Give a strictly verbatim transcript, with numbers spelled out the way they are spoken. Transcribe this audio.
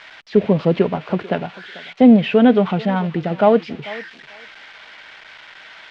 就混合酒吧 cocktail 吧，像你说那种好像比较高级。